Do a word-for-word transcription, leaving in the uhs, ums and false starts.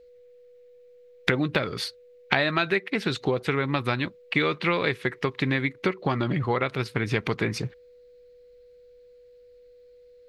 Pregunta dos. Además de que su squad absorbe más daño, ¿qué otro efecto obtiene Víctor cuando mejora transferencia de potencia?